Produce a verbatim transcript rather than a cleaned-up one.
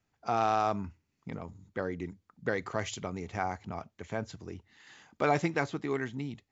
Um, you know, Barrie didn't. Barrie crushed it on the attack, not defensively. But I think that's what the Oilers need.